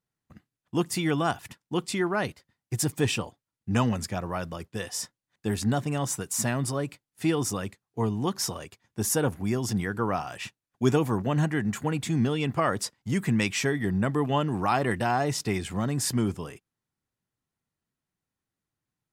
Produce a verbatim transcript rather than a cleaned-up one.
Look to your left. Look to your right. It's official. No one's got a ride like this. There's nothing else that sounds like, feels like, or looks like the set of wheels in your garage. With over one hundred twenty-two million parts, you can make sure your number one ride or die stays running smoothly.